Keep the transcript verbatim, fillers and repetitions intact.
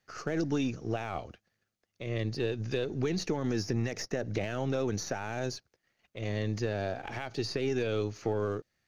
incredibly loud. And uh, the windstorm is the next step down, though, in size. And uh, I have to say, though, for